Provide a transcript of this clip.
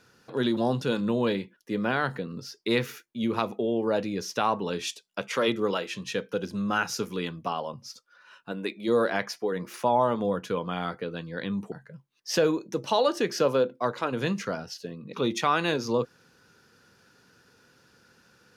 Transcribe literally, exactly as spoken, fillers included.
really want to annoy the Americans if you have already established a trade relationship that is massively imbalanced and that you're exporting far more to America than you're importing. So the politics of it are kind of interesting. China is looking